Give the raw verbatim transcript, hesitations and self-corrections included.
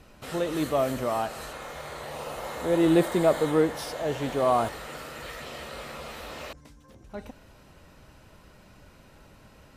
Completely bone dry. Really lifting up the roots as you dry. Okay.